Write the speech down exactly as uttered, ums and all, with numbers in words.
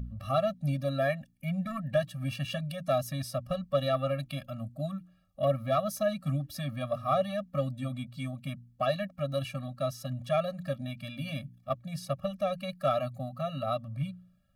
Bharat Netherlands Indo Dutch विशेषज्ञता से सफल पर्यावरण के अनुकूल और व्यावसायिक रूप से व्यवहार्य प्रौद्योगिकियों के पायलट प्रदर्शनों का संचालन करने के लिए अपनी सफलता के कारकों का लाभ भी